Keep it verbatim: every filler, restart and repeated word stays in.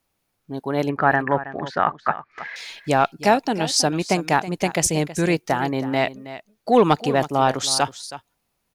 niin kuin elinkaaren loppuun saakka. Ja käytännössä, mitenkä, mitenkä siihen pyritään, niin ne kulmakivet laadussa